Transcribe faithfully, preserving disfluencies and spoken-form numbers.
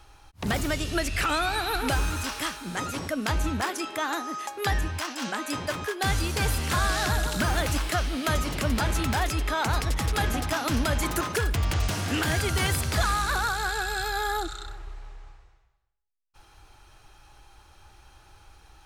マジマジマジかーマジかマジかマジマジかマジかマジとくマジですかマジかマジかマジマジかマジかマジとくマジですか。